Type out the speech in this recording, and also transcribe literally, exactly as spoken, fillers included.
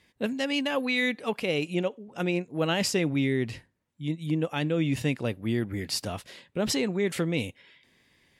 I mean, not weird. Okay, you know, I mean, when I say weird, you you know, I know you think like weird, weird stuff, but I'm saying weird for me.